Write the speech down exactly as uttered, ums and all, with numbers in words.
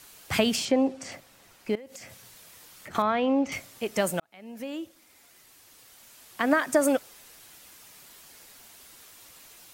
patient, good, kind, it does not envy. And that doesn't